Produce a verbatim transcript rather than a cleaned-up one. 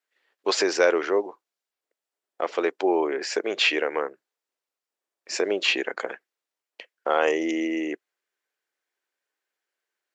Você zera o jogo? Aí eu falei, pô, isso é mentira, mano. Isso é mentira, cara. Aí...